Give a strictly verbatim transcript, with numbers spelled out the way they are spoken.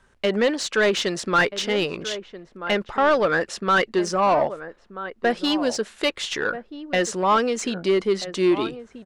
Administrations might change, and parliaments might dissolve, but he was a fixture as long as he did his duty.